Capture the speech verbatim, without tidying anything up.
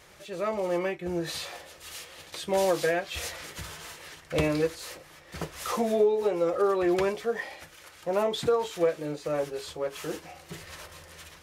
I'm only making this smaller batch, and it's cool in the early winter, and I'm still sweating inside this sweatshirt.